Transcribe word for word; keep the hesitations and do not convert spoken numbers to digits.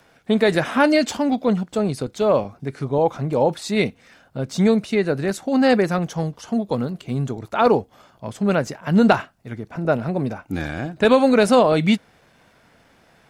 그러니까 이제 한일 청구권 협정이 있었죠. 근데 그거 관계없이 징용 피해자들의 손해배상 청구권은 개인적으로 따로 소멸하지 않는다. 이렇게 판단을 한 겁니다. 네. 대법원 그래서 미